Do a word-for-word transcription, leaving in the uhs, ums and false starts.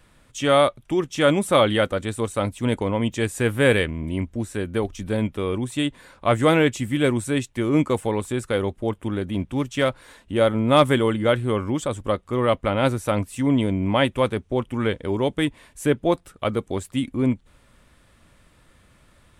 Turcia nu s-a aliat acestor sancțiuni economice severe impuse de Occident Rusiei. Avioanele civile rusești încă folosesc aeroporturile din Turcia, iar navele oligarhilor ruși, asupra cărora planează sancțiuni în mai toate porturile Europei, se pot adăposti în